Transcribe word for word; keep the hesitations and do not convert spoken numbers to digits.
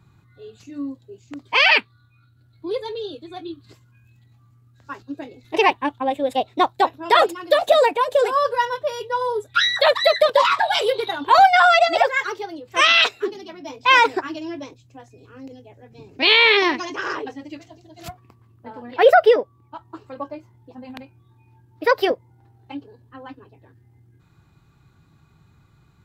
A shoe. A shoe. Ah! Please let me. Just let me. Fine, I'm friendly. Okay, fine. I'll, I'll let you escape. No, don't. Right, don't. Don't kill her. Don't kill her. Oh, Grandma Pig knows. Don't, don't, don't, don't. No way you did that. Oh, no, I didn't mean to. I'm killing you. Trust ah! me. I'm gonna get revenge. Trust me. I'm getting revenge. Trust me. I'm gonna get revenge. I'm gonna die. Uh, oh, you're so cute. Oh, for the both days? Yeah, I'm You're so cute. Thank you. I like my character.